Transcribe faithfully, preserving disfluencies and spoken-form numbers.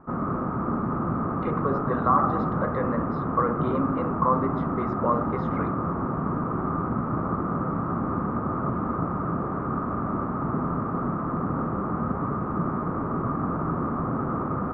It was the largest attendance for a game in college baseball history.